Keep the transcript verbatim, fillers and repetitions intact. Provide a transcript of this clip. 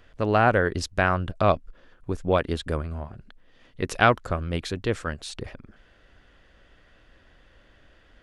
The latter is bound up with what is going on. Its outcome makes a difference to him.